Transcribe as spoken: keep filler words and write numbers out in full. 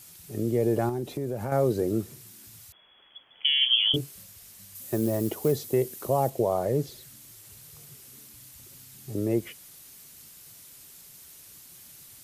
and get it onto the housing, and then twist it clockwise and make sure